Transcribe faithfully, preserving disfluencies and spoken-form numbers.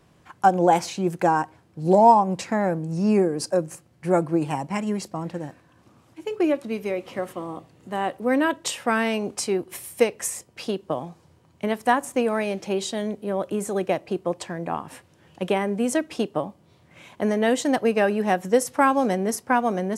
unless you've got long-term years of drug rehab. How do you respond to that? I think we have to be very careful that we're not trying to fix people. And if that's the orientation, you'll easily get people turned off. Again, these are people. And the notion that we go, you have this problem and this problem and this